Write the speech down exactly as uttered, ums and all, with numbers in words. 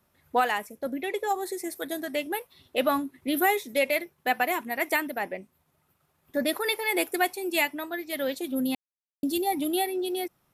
বলা আছে। তো ভিডিওটিকে অবশ্যই শেষ পর্যন্ত দেখবেন এবং রিভাইজ ডেটের ব্যাপারে আপনারা জানতে পারবেন। তো দেখুন এখানে দেখতে পাচ্ছেন যে এক নম্বরে যে রয়েছে জুনিয়র ইঞ্জিনিয়ার জুনিয়র ইঞ্জিনিয়ার